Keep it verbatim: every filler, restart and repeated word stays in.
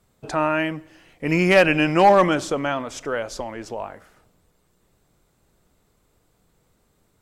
time, and he had an enormous amount of stress on his life.